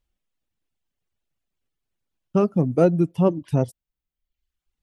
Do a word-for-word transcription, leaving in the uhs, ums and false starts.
Kankam ben de tam tersi.